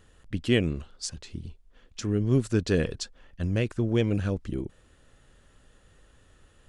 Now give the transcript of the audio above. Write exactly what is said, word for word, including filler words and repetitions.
"Begin," said he, "to remove the dead, and make the women help you."